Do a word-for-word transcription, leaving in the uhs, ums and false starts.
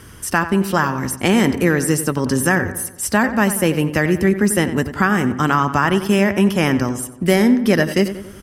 stopping flowers, and irresistible desserts. Start by saving thirty-three percent with Prime on all body care and candles. Then get a fifty